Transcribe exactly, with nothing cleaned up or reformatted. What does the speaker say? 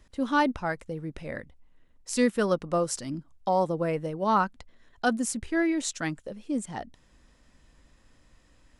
To Hyde Park they repaired, Sir Philip boasting, all the way they walked, of the superior strength of his head.